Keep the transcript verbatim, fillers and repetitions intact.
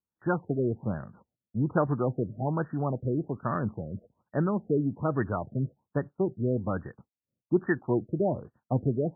just the way it sounds. You tell Progressive how much you want to pay for car insurance, and they'll show you coverage options that fit your budget. Get your quote today at progressive